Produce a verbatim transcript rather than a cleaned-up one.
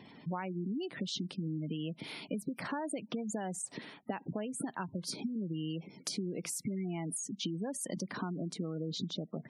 why we need Christian community is because it gives us that place and opportunity to experience Jesus and to come into a relationship with